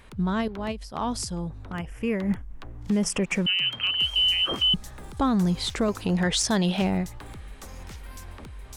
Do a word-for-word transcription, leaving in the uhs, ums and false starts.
My wife's also, I fear, Mister Tre- fondly stroking her sunny hair.